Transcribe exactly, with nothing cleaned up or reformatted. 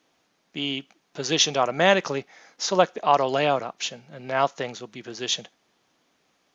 be positioned automatically, select the auto layout option, and now things will be positioned